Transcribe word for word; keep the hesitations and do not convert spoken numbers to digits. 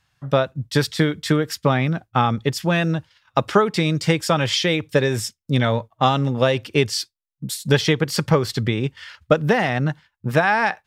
But just to to explain, um, it's when a protein takes on a shape that is, you know, unlike its the shape it's supposed to be, but then that